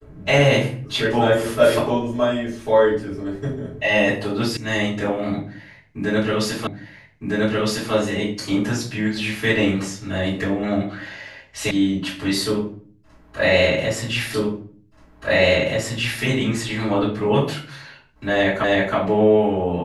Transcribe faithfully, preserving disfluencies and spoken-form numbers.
É, Os tipo, personagens estarem fa- todos mais fortes, né? é, todos, né? Então, dando pra você, fa- dando pra você fazer quinhentas builds diferentes, né? Então, se, tipo, isso, é, essa, dif- é, essa diferença de um modo pro outro, né? Acabou.